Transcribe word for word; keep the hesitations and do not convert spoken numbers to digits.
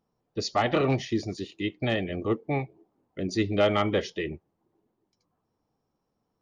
Des Weiteren schießen sich Gegner in den Rücken, wenn sie hintereinander stehen.